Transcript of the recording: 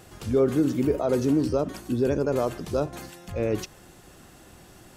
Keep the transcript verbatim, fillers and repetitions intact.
Gördüğünüz gibi aracımızla üzerine kadar rahatlıkla e,